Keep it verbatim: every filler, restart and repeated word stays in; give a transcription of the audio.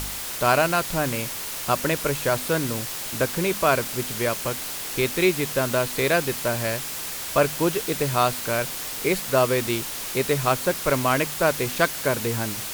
ਤਾਰਾਨਾਥਾ ਨੇ ਆਪਣੇ ਪ੍ਰਸ਼ਾਸਨ ਨੂੰ ਦੱਖਣੀ ਭਾਰਤ ਵਿੱਚ ਵਿਆਪਕ ਖੇਤਰੀ ਜਿੱਤਾਂ ਦਾ ਸਿਹਰਾ ਦਿੱਤਾ ਹੈ, ਪਰ ਕੁਝ ਇਤਿਹਾਸਕਾਰ ਇਸ ਦਾਅਵੇ ਦੀ ਇਤਿਹਾਸਕ ਪ੍ਰਮਾਣਿਕਤਾ 'ਤੇ ਸ਼ੱਕ ਕਰਦੇ ਹਨ।